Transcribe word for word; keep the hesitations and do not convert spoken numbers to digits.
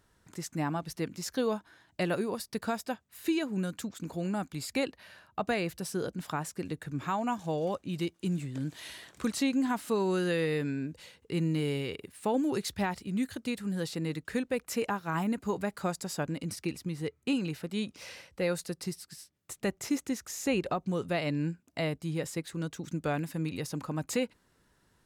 Det nærmere bestemt, de skriver allerøverst, det koster fire hundrede tusind kroner at blive skilt, og bagefter sidder den fraskilte københavner hårdere i det end jyden. Politikken har fået øh, en øh, formueekspert i Nykredit, hun hedder Jeanette Kølbæk, til at regne på, hvad koster sådan en skilsmisse egentlig, fordi der er jo statistisk, statistisk set op mod hver anden af de her seks hundrede tusind børnefamilier, som kommer til